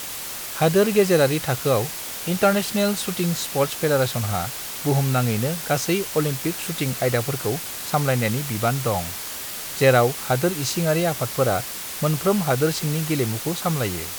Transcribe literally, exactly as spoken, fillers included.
हादोर गेजेरारि थाखोआव, इन्टारनेशनेल शूटिं स्पर्ट्स फेडारेशनहा बुहुमनाङैनो गासै अलिम्पिक शूटिं आयदाफोरखौ सामलायनायनि बिबान दं, जेराव हादोर इसिङारि आफादफोरा मोनफ्रोम हादोर सिंनि गेलेमुखौ सामलायो।